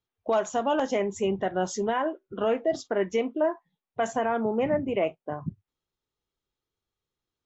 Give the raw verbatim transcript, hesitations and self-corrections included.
Qualsevol agència internacional, Reuters per exemple, passarà el moment en directe.